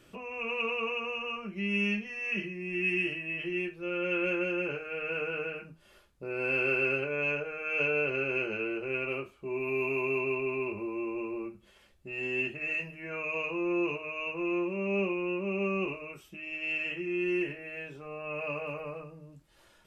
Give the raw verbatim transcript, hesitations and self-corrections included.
Forgive them their food in due season.